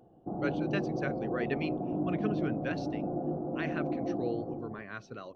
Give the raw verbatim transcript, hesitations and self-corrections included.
Right, so that's exactly right. I mean, when it comes to investing, I have control over my asset allocation.